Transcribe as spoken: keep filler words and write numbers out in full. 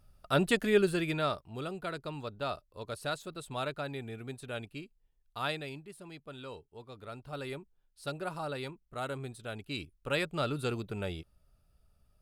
అంత్యక్రియలు జరిగిన ములంకడకం వద్ద ఒక శాశ్వత స్మారకాన్ని నిర్మించడానికి, ఆయన ఇంటి సమీపంలో ఒక గ్రంథాలయం, సంగ్రహాలయం ప్రారంభించడానికి ప్రయత్నాలు జరుగుతున్నాయి.